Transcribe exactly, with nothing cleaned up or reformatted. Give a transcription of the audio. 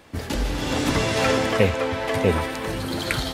哎哎，